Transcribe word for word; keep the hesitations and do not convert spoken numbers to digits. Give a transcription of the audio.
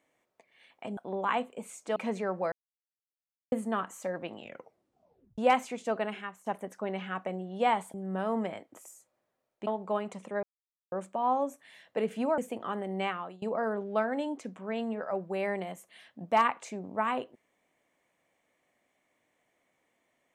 And life is still, because your work is not serving you. Yes, you're still going to have stuff that's going to happen. Yes, moments. People going to throw curveballs. But if you are focusing on the now, you are learning to bring your awareness back to right